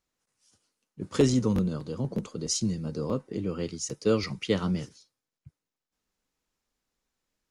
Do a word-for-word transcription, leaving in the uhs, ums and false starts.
Le président d'honneur des Rencontres des cinémas d'Europe est le réalisateur Jean-Pierre Améry.